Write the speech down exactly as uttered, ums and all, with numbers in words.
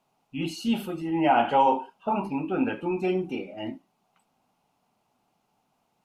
于西弗吉尼亚州亨廷顿的中间点。